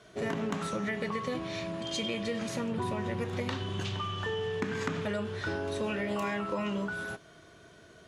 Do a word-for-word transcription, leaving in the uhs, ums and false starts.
हम सोल्डर कर देते हैं। चलिए जल्दी से हम लोग सोल्डर करते हैं। हेलो सोल्डरिंग आयरन को हम लोग